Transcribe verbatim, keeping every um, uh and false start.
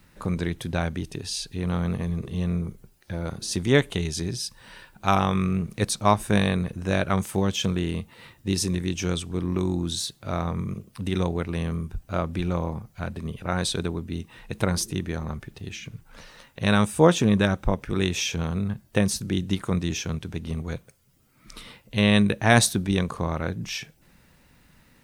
secondary to diabetes. You know, in in, in uh, severe cases, um, it's often that unfortunately these individuals will lose um, the lower limb uh, below uh, the knee, right? So there will be a transtibial amputation. And unfortunately, that population tends to be deconditioned to begin with and has to be encouraged